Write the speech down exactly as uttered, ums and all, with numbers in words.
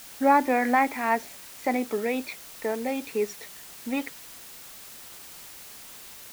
Rather, let us celebrate the latest victory.